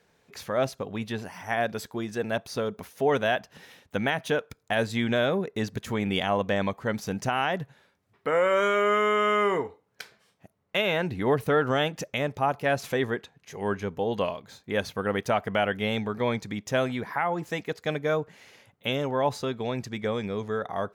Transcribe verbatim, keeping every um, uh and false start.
for us, but we just had to squeeze in an episode before that. The matchup, as you know, is between the Alabama Crimson Tide, boo, and your third-ranked and podcast favorite, Georgia Bulldogs. Yes, we're going to be talking about our game. We're going to be telling you how we think it's going to go, and we're also going to be going over our